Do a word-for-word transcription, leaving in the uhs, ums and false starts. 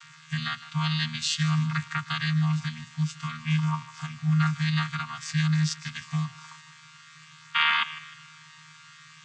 En la actual emisión rescataremos del injusto olvido algunas de las grabaciones que dejó